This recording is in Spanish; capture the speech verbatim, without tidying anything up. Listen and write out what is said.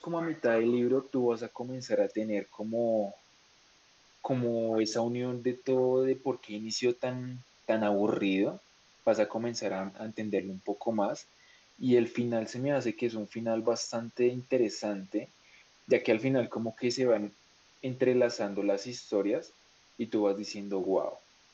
como a mitad del libro tú vas a comenzar a tener como, como esa unión de todo, de por qué inició tan, tan aburrido, vas a comenzar a, a entenderlo un poco más, y el final se me hace que es un final bastante interesante, ya que al final como que se van entrelazando las historias y tú vas diciendo, wow,